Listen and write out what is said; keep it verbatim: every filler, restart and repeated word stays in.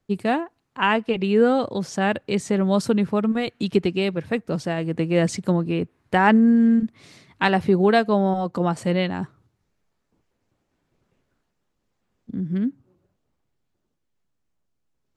chica ha querido usar ese hermoso uniforme y que te quede perfecto, o sea, que te quede así como que tan a la figura como, como a Serena. Ujú.